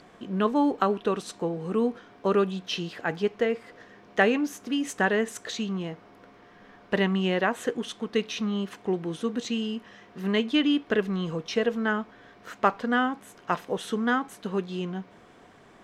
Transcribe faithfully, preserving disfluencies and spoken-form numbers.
novou autorskou hru o rodičích a dětech Tajemství staré skříně. Premiéra se uskuteční v klubu Zubří v neděli prvního června v patnáct a v osmnáct hodin.